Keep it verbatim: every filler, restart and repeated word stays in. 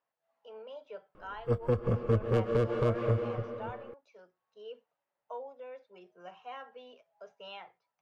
Imagine a guy walking through heavy water and starting to give orders with a heavy accent.